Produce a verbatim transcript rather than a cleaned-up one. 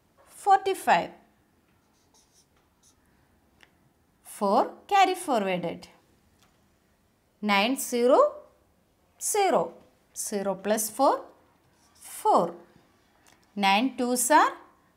forty-five. four carry forwarded. nine zero zero. zero plus four, four. nine twos are